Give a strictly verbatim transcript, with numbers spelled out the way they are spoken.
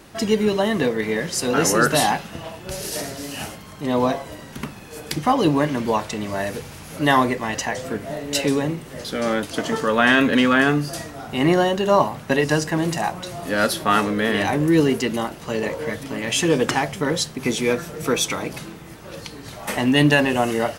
To give you a land over here, so this is that. You know what? You probably wouldn't have blocked anyway, but now I'll get my attack for two in. So uh, searching for a land, any land? Any land at all, but it does come in tapped. Yeah, that's fine with me. Yeah, I really did not play that correctly. I should have attacked first because you have first strike, and then done it on your